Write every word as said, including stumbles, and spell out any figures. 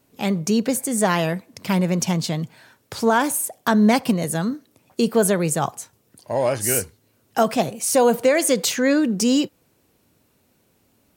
and deepest desire kind of intention plus a mechanism equals a result. Oh, that's good. Okay. So if there's a true, deep